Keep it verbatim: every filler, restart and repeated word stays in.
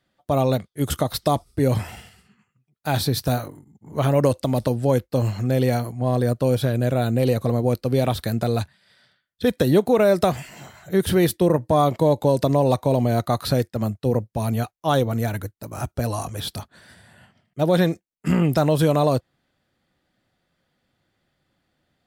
Tapparalle yksi kaksi tappio, Ässistä vähän odottamaton voitto, neljä maalia toiseen erään, neljä kolme voitto vieraskentällä. Sitten Jukureilta yksi viisi turpaan, K K:lta nolla kolme ja kaksi seitsemän turpaan ja aivan järkyttävää pelaamista. Mä voisin tämän osion aloittaa